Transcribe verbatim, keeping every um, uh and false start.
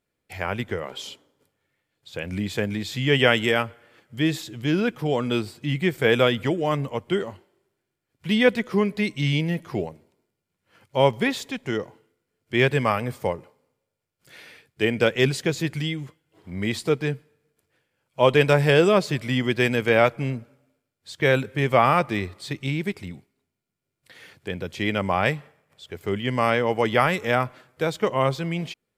herliggøres. Sandelig, sandelig siger jeg jer, hvis hvedekornet ikke falder i jorden og dør, bliver det kun det ene korn. Og hvis det dør, bærer det mange fold. Den, der elsker sit liv, mister det, og den, der hader sit liv i denne verden, skal bevare det til evigt liv. Den, der tjener mig, skal følge mig, og hvor jeg er, der skal også min